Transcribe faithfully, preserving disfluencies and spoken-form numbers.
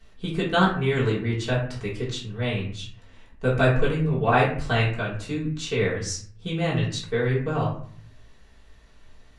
He could not nearly reach up to the kitchen range, but by putting a wide plank on two chairs he managed very well.